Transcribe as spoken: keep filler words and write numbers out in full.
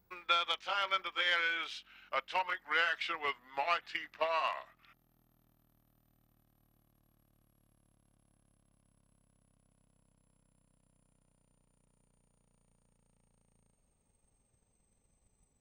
And uh, the tail end of there is atomic reaction with mighty power.